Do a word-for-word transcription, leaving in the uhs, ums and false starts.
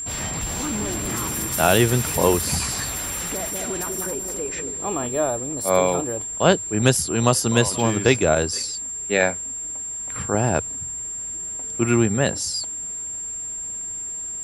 Not even close. Oh my god, we missed oh. two hundred. What? We missed. We must have missed oh, one of the big guys. Yeah. Crap. Who did we miss?